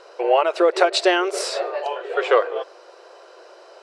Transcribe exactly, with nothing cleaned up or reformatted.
Want to throw touchdowns? For sure.